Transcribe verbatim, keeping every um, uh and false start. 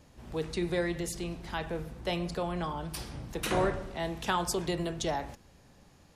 with two very distinct type of things going on. The court and counsel didn't object.